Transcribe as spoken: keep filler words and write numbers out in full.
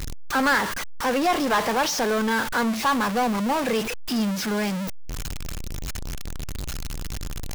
Amat havia arribat a Barcelona amb fama d'home molt ric i influent.